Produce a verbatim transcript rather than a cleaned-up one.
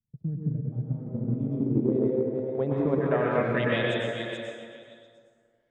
Win two hundred dollars on free bets.